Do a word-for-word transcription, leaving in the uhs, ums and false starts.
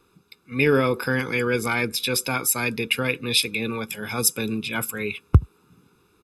Miro currently resides just outside Detroit, Michigan with her husband, Jeffrey.